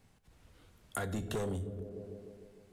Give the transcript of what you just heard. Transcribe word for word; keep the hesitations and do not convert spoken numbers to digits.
Adékẹ́mi